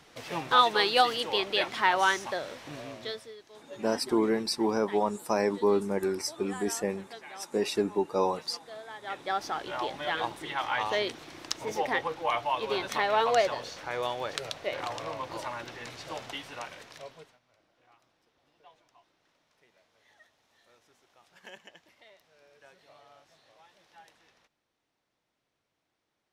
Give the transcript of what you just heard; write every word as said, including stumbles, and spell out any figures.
那我们用一点点台湾的，就是。The students who have won five gold medals will be sent special book awards. 辣椒比较少一点这样子，所以试试看一点台湾味的。台湾味。对。因为我们不常来这边，是我们第一次来而已。